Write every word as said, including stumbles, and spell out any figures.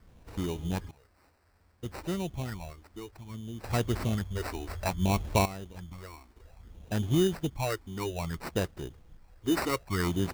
field muscle. External pylons built to unleash hypersonic missiles at Mach five and beyond. And here's the part no one expected. This upgrade is